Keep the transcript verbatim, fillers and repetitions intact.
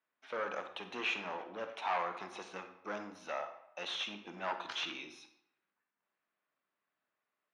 A third of traditional Liptauer consists of Brinza, a sheep milk cheese.